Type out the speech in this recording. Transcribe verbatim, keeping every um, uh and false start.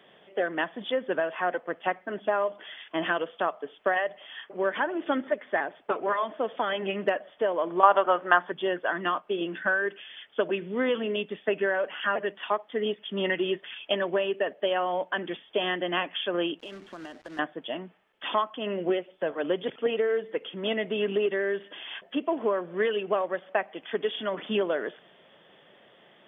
their messages about how to protect themselves and how to stop the spread. We're having some success, but we're also finding that still a lot of those messages are not being heard. So we really need to figure out how to talk to these communities in a way that they'll understand and actually implement the messaging. Talking with the religious leaders, the community leaders, people who are really well-respected, traditional healers,